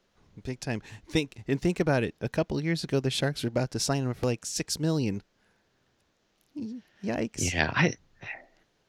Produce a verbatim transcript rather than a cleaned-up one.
Big time. Think and think about it. A couple of years ago, the Sharks were about to sign him for like six million. Yikes. Yeah, I